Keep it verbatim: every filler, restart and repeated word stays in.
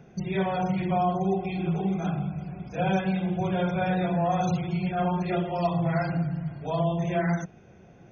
سيرة فاروق الأمة ثاني الخلفاء الراشدين رضي الله عنه ورضي عنه.